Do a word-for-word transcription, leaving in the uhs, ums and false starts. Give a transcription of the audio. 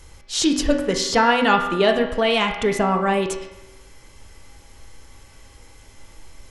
She took the shine off the other play actors, all right.